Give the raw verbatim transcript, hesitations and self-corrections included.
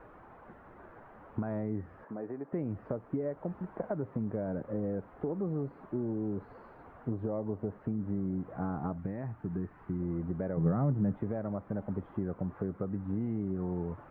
Mas, mas ele tem, só que é complicado, assim, cara. É, todos os, os, os jogos, assim, de a, aberto desse, de Battleground, né, tiveram uma cena competitiva, como foi o P U B G, o